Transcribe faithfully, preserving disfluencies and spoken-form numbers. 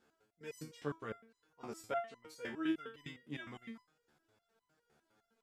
misinterpret on the spectrum of say we're either getting, you know, moving